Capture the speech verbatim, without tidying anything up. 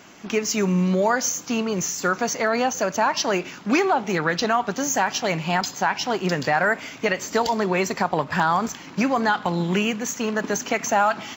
gives you more steaming surface area. So it's actually, we love the original, but this is actually enhanced. It's actually even better, yet it still only weighs a couple of pounds. You will not believe the steam that this kicks out.